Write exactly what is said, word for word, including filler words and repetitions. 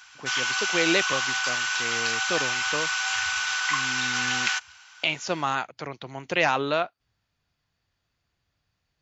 Sì, ho visto quelle, poi ho visto anche Toronto mm, e insomma Toronto-Montreal